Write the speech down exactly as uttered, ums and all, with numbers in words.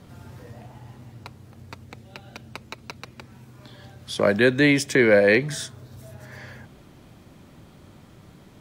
So I did these two eggs.